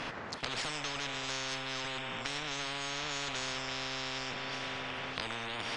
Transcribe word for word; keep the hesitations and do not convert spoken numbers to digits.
الحمد لله رب العالمين الرحمن